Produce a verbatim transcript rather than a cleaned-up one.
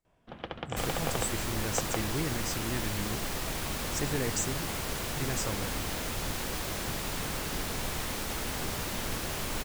Il fréquente ensuite l'université Louis-et-Maximilien de Munich, celle de Leipzig et la Sorbonne.